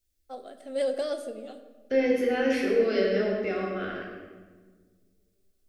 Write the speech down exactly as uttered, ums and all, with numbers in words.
好吧，他没有告诉你啊。对，其他的食物也没有标嘛，